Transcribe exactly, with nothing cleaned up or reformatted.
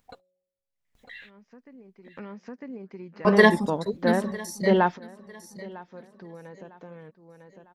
Non so se O l'intelligenza della di fortuna? Potter, della, della fortuna, esattamente.